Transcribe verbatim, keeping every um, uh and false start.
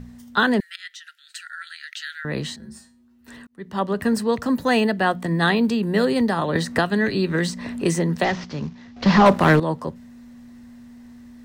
unimaginable to earlier generations. Republicans will complain about the ninety million dollars Governor Evers is investing to help our local